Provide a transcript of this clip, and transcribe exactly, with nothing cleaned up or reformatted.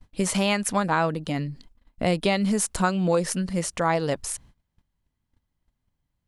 His hands went out again. Again his tongue moistened his dry lips.